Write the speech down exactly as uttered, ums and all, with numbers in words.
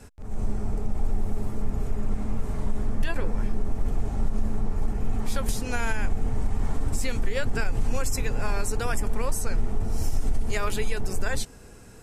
Первого. Собственно, всем привет, да, можете э, задавать вопросы. Я уже еду с дачи.